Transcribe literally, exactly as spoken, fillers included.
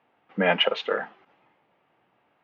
Manchester.